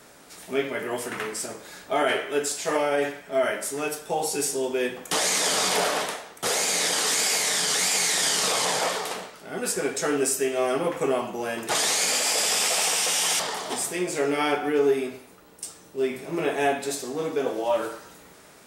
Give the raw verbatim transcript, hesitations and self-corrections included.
I'll make my girlfriend drink some. Alright, let's try. Alright, so let's pulse this a little bit. I'm just going to turn this thing on. I'm going to put it on blend. These things are not really, really, I'm going to add just a little bit of water.